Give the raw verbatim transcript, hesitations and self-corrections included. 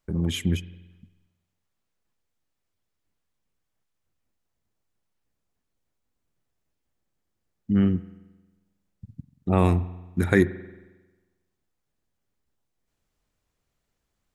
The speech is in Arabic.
مش مش مم. اه، دي حقيقة.